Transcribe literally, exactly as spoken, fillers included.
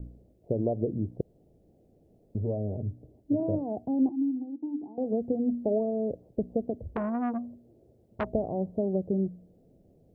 So I love that you said who I am. Yeah, okay. And I mean, labels are looking for specific things, but they're also looking